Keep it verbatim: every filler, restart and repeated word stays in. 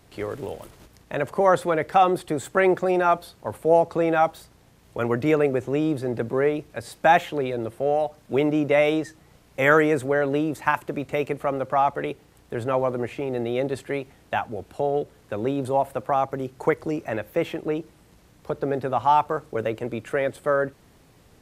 cured lawn. And of course, when it comes to spring cleanups or fall cleanups, when we're dealing with leaves and debris, especially in the fall, windy days, areas where leaves have to be taken from the property, there's no other machine in the industry that will pull the leaves off the property quickly and efficiently, put them into the hopper where they can be transferred